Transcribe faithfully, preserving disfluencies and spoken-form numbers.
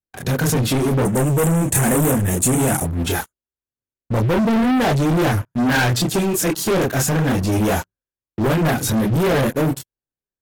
ta kasance babban birnin tarayyar Najeriya Abuja. Babban birnin Najeriya na cikin tsakiyar ƙasar Najeriya, wanda sanadiyar ɗauki